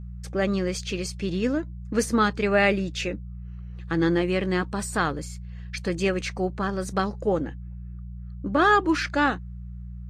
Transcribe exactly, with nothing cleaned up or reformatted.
склонилась через перила, высматривая Аличи. Она, наверное, опасалась, что девочка упала с балкона. «Бабушка!»